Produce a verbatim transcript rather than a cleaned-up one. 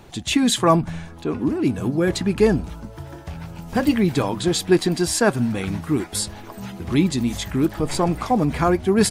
to choose from, don't really know where to begin. Pedigree dogs are split into seven main groups. The breeds in each group have some common characteristics.